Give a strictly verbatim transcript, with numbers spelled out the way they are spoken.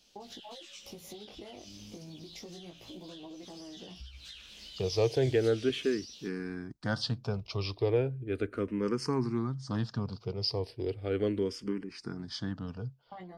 O açıdan kesinlikle e, bir çözüm yap- bulunmalı bir an önce. Ya zaten genelde şey e, gerçekten çocuklara ya da kadınlara saldırıyorlar. Zayıf gördüklerine saldırıyorlar. Hayvan doğası böyle işte hani şey böyle. Aynen.